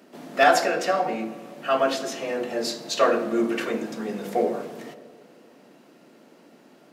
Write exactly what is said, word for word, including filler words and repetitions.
That's going to tell me how much this hand has started to move between the three and the four.